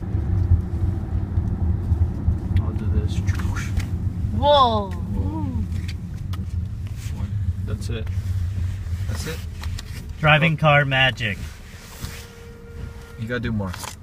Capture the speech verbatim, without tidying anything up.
I'll do this. Whoa. Whoa. That's it. That's it. Driving car magic. You gotta do more.